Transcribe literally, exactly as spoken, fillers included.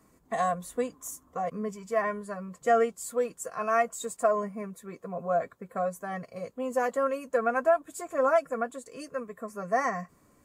um, sweets, like midget gems and jellied sweets, and I'd just tell him to eat them at work, because then it means I don't eat them, and I don't particularly like them, I just eat them because they're there.